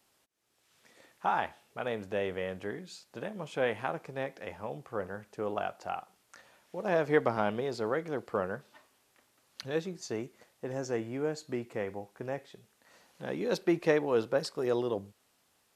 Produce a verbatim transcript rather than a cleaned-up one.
Hi, my name is Dave Andrews. Today I'm going to show you how to connect a home printer to a laptop. What I have here behind me is a regular printer. And as you can see, it has a U S B cable connection. Now, a U S B cable is basically a little